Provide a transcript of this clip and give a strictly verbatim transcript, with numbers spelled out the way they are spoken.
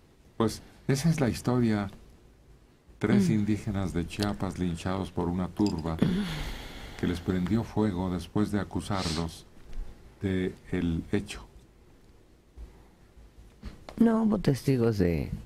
Pues esa es la historia. Tres mm. indígenas de Chiapas linchados por una turba que les prendió fuego después de acusarlos de el hecho. No hubo testigos de